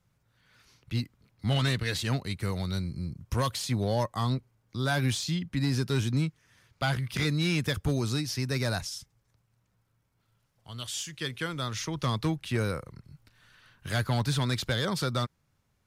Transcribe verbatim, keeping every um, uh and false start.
Puis mon impression est qu'on a une proxy war entre la Russie puis les États-Unis par Ukrainiens interposés. C'est dégueulasse. On a reçu quelqu'un dans le show tantôt qui a raconté son expérience dans